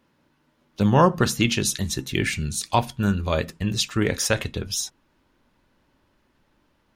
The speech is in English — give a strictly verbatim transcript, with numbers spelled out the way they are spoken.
The more prestigious institutions often invite industry executives.